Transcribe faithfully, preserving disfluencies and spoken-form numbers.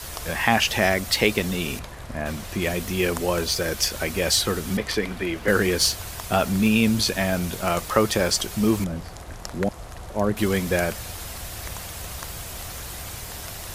hashtag take a knee. And the idea was that, I guess, sort of mixing the various uh, memes and uh, protest movements, one arguing that